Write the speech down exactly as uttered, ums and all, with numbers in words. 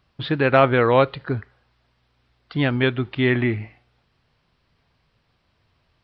considerava erótica, tinha medo que ele